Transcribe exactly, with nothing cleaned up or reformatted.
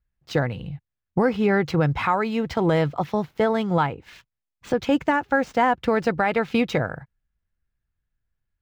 journey. We're here to empower you to live a fulfilling life. So take that first step towards a brighter future.